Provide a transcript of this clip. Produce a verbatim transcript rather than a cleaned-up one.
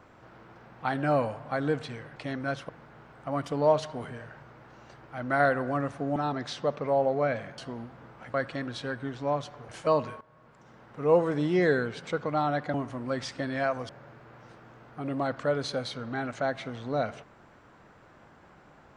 I know. I lived here. Came. That's why I went to law school here. I married a wonderful woman. Economics swept it all away. So I came to Syracuse Law School. I felt it. But over the years, trickle-down economics from Lake Skaneateles, under my predecessor, manufacturers left.